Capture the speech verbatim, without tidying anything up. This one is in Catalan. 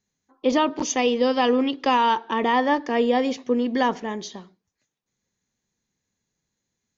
És el posseïdor de l'única arada que hi ha disponible a França.